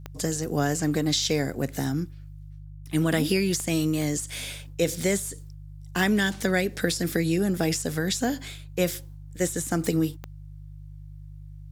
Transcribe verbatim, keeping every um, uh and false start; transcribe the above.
as it was, I'm going to share it with them. And what I hear you saying is, if this, I'm not the right person for you and vice versa, if this is something we